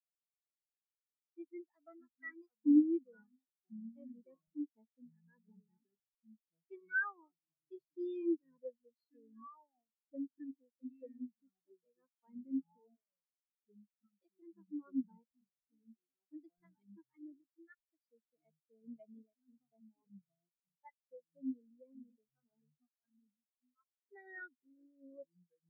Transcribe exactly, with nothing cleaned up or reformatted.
Sie sind aber noch gar nicht müde, erwidert Prinzessin Arabella. Genau, sie spielen gerade so schön, stimmt Prinzessin Felicitas ihrer Freundin zu. Ihr könnt doch morgen weiterspielen und ich kann euch noch eine gute Nachtgeschichte erzählen, wenn ihr jetzt nicht vermorgen wollt, sagt Emilia liebevoll. Na gut,